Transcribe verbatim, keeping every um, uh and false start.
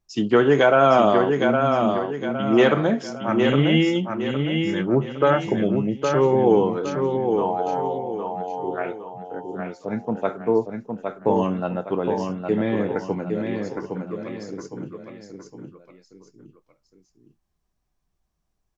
Si yo llegara, si yo llegara, si yo llegara viernes, a viernes, a mí me gusta como mucho, mucho estar en contacto, estar en contacto con la naturaleza. ¿Qué me recomendarías?